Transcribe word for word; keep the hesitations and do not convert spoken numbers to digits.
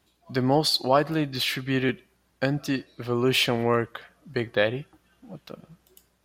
The most widely distributed anti-evolution work, Big Daddy? What the?